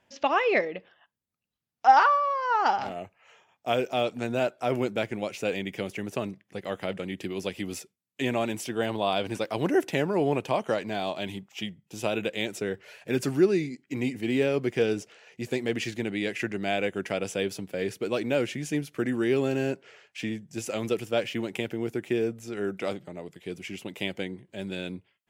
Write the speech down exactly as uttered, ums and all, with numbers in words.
Inspired. Ah. Uh, I uh, man, that I went back and watched that Andy Cohen stream. It's on like archived on YouTube. It was like he was in on Instagram Live, and he's like, "I wonder if Tamara will want to talk right now." And he she decided to answer, and it's a really neat video because you think maybe she's going to be extra dramatic or try to save some face, but like no, she seems pretty real in it. She just owns up to the fact she went camping with her kids, or I don't know with her kids, but she just went camping and then